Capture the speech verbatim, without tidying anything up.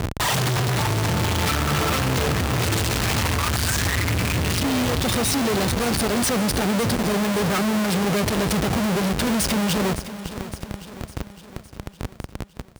تفاصيل الأخبار فرنسا مستعدة ضمن لدعم المجهودات التي تقوم بها تونس كمجالات